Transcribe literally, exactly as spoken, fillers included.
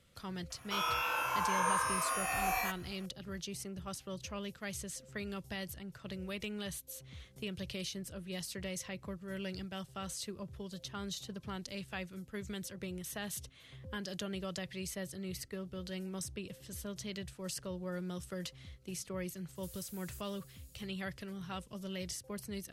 comment to make. A deal has been struck on a plan aimed at reducing the hospital trolley crisis, freeing up beds and cutting waiting lists. The implications of yesterday's High Court ruling in Belfast to uphold a challenge to the planned A five improvements are being assessed, and a Donegal deputy says a new school building must be facilitated for Sculwara Milford. These stories in full plus more to follow. Kenny Harkin will have all the latest sports news